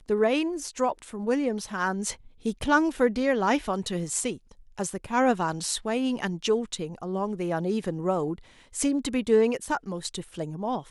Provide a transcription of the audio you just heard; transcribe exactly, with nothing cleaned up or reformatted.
The reins dropped from William's hands. He clung for dear life onto his seat, as the caravan, swaying and jolting along the uneven road, seemed to be doing its utmost to fling him off.